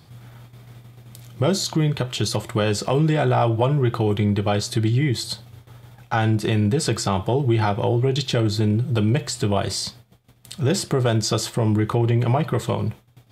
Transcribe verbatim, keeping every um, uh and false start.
Most screen capture softwares only allow one recording device to be used, and in this example we have already chosen the mix device. This prevents us from recording a microphone.